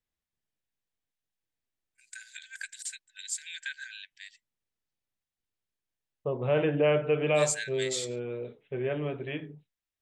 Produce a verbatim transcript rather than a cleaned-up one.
خلي بالك انت خسرت الاسئله المتعه اللي في بالي. طب هل اللاعب ده بيلعب في اسال ماشي. في ريال مدريد؟